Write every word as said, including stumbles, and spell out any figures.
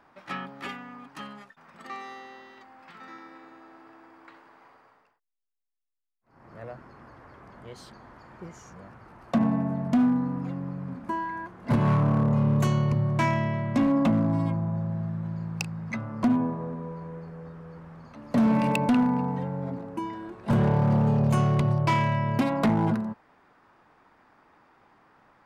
Hello? Yes? Yes. Yeah.